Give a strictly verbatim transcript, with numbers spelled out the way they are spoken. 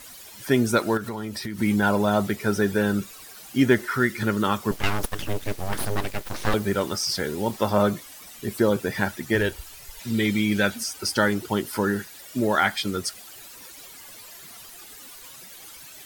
things that were going to be not allowed because they then either create kind of an awkward balance between people who want to get the hug, they don't necessarily want the hug, they feel like they have to get it. Maybe that's the starting point for more action that's